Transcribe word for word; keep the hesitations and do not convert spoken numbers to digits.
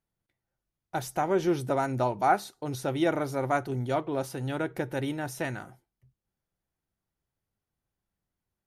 Estava just davant del vas on s'havia reservat un lloc la senyora Caterina Sena.